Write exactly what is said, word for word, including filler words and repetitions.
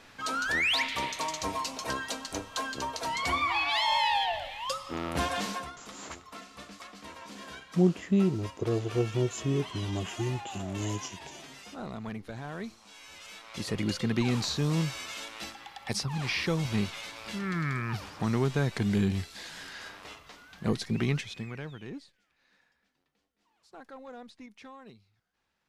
Мультфильмы про разноцветные машинки и мячики. Well, I'm waiting for Harry. He said he was going to be in soon. Had something to show me. Hmm. Wonder what that could be. No, it's going to be interesting, whatever it is. Let's knock on wood. I'm Steve Charney.